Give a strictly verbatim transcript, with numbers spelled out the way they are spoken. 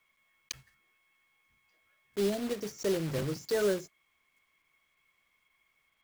The end of the cylinder was still as